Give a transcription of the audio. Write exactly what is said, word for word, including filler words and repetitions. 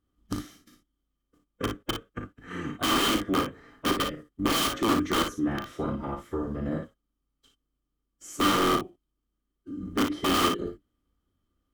I think what, okay, we have to address Matt Flumhoff for a minute. So, the kid